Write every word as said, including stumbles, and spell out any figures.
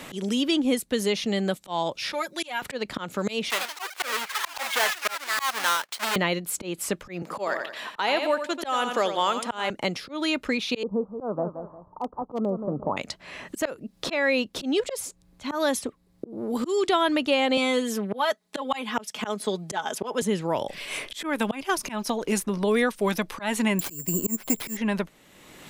leaving his position in the fall shortly after the confirmation of Judge Brett Kavanaugh to the United States Supreme Court. I have worked with Don for a long time and truly appreciate his service. Exclamation point. So, Carrie, can you just tell us who Don McGahn is, what the White House counsel does? What was his role? Sure. The White House counsel is the lawyer for the presidency, the institution of the